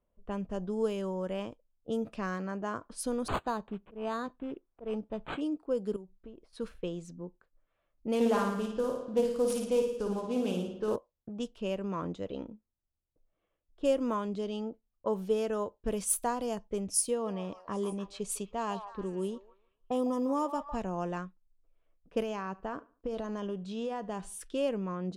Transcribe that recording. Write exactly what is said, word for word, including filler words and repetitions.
settantadue ore in Canada sono stati creati trentacinque gruppi su Facebook nell'ambito del cosiddetto movimento di caremongering. Caremongering, ovvero prestare attenzione alle necessità altrui, è una nuova parola creata per analogia da scaremonger,